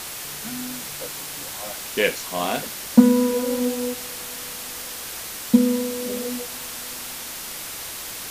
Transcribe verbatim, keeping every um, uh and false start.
Yeah, it's high.